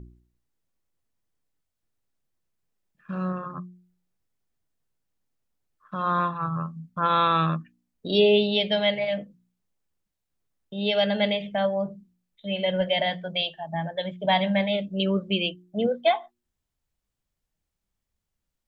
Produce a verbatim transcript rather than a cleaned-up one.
हाँ हाँ हाँ हाँ। ये ये तो मैंने, ये वाला मैंने इसका वो ट्रेलर वगैरह तो देखा था, मतलब इसके बारे में मैंने न्यूज भी देखी, न्यूज क्या।